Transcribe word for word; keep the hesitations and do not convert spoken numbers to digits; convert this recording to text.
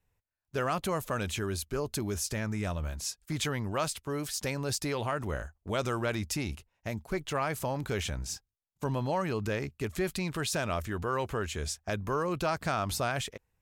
Their outdoor furniture is built to withstand the elements, featuring rust-proof stainless steel hardware, weather-ready teak, and quick-dry foam cushions. For Memorial Day, get fifteen percent off your Burrow purchase at burrow dot com slash